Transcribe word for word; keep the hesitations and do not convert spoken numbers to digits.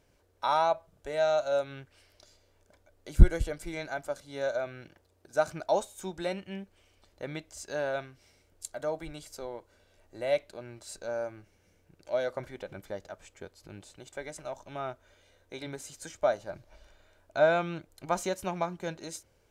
Aber ähm, ich würde euch empfehlen, einfach hier ähm, Sachen auszublenden, damit ähm, Adobe nicht so laggt und ähm, euer Computer dann vielleicht abstürzt. Und nicht vergessen, auch immer regelmäßig zu speichern. Ähm, was ihr jetzt noch machen könnt, ist